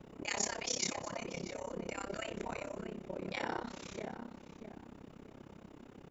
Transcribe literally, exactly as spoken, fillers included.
their service is so good, they will they will do it for you. Yeah. Yeah.